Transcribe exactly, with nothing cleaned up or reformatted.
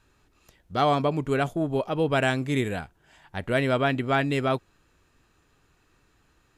bawamba mutwela khubo abo barangirira atwani babandi bane ba